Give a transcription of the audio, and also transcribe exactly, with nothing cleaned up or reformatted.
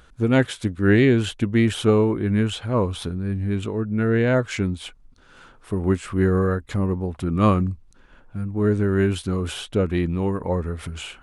The next degree is to be so in his house and in his ordinary actions, for which we are accountable to none, and where there is no study nor artifice.